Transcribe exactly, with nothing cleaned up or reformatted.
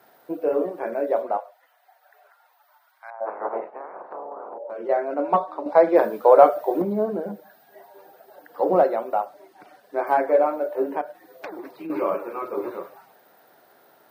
Tôi tưởng thằng nó giọng đọc. Thời gian nó mất không thấy cái hình cô đó cũng nhớ nữa, cũng là giọng đọc. Rồi hai cái đó nó thử thách. Chiếu rồi cho nó đủ rồi.